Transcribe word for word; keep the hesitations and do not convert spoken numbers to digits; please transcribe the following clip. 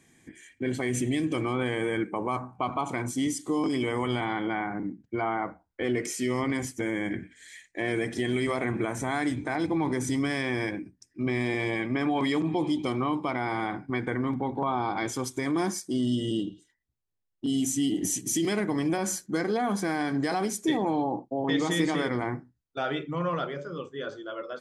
del fallecimiento, ¿no? De- del Papa, Papa Francisco y luego la, la, la elección, este, eh, de quién lo iba a reemplazar y tal, como que sí me, me, me movió un poquito, ¿no? Para meterme un poco a, a esos temas y, y sí, sí, sí me recomiendas verla, o sea, ¿ya la viste Sí, o, o sí, ibas a sí, ir a sí. verla? La vi, no, no, la vi hace dos días y la verdad